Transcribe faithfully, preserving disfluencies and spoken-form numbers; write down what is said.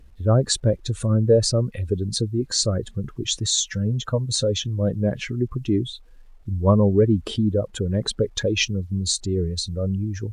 Did I expect to find there some evidence of the excitement which this strange conversation might naturally produce in one already keyed up to an expectation of the mysterious and unusual?